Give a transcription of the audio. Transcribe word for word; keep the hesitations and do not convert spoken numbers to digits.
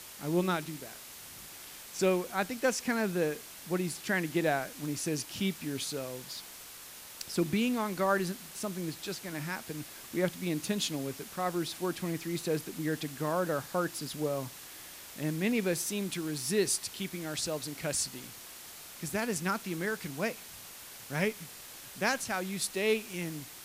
I will not do that. So I think that's kind of the what he's trying to get at when he says keep yourselves. So being on guard isn't something that's just going to happen. We have to be intentional with it. Proverbs four twenty-three says that we are to guard our hearts as well. And many of us seem to resist keeping ourselves in custody because that is not the American way, right? That's how you stay in